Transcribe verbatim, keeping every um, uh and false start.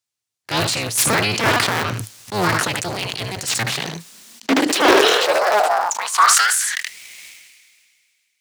Go to smarty dot com or click the link in the description. Resources.